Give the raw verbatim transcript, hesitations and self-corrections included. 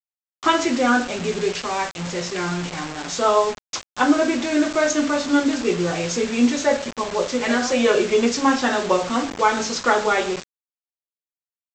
hunt it down and give it a try and test it out on camera. So I'm going to be doing the first impression on this video right here. So if you're interested, keep on watching. And also, yo, if you're new to my channel, welcome. Why not subscribe while you're